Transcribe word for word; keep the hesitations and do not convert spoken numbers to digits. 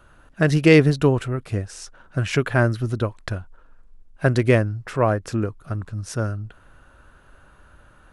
And he gave his daughter a kiss, and shook hands with the doctor, and again tried to look unconcerned.